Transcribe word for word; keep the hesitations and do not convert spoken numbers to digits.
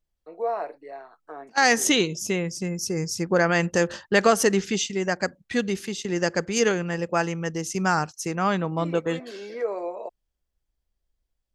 Guardia anche Eh qui. sì, sì, sì, sì, sicuramente le cose difficili da cap- più difficili da capire o nelle quali immedesimarsi, no? In un mondo Sì, che quindi io